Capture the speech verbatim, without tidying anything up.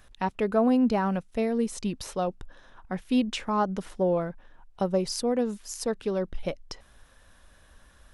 After going down a fairly steep slope, our feet trod the floor of a sort of circular pit.